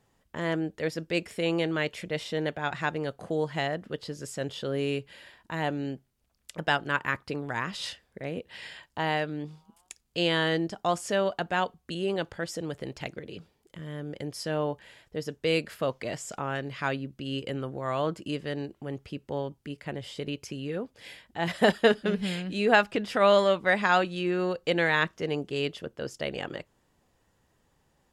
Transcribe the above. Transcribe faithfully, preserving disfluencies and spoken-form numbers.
Um, there's a big thing in my tradition about having a cool head, which is essentially um, about not acting rash, right? Um, and also about being a person with integrity. Um, and so there's a big focus on how you be in the world, even when people be kind of shitty to you. Um, mm-hmm. You have control over how you interact and engage with those dynamics.